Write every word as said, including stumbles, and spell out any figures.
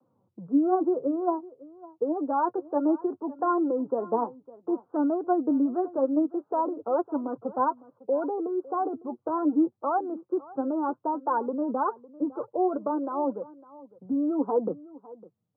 जियां जे एह् है एह् गाहक समय सिर भुगतान नहीं करदा ऐ ते समय पर डिलीवर करने च साढ़ी असमर्थता ओह्दे लेई साढ़े भुगतान गी अनिश्चित समय आस्तै टालने दा इक होर ब्हान्ना होग। बी यू हैड